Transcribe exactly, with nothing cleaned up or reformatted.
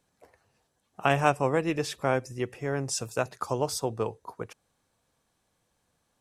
I have already described the appearance of that colossal bulk which